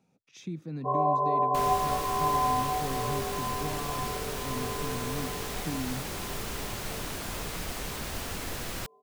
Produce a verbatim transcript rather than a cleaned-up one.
Chief in the Doomsday device dot com for your hosted blog, and you can link to